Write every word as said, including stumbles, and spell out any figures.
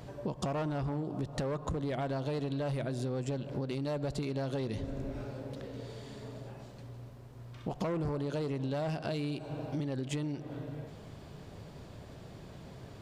وقرنه بالتوكل على غير الله عز وجل والإنابة إلى غيره. وقوله لغير الله أي من الجن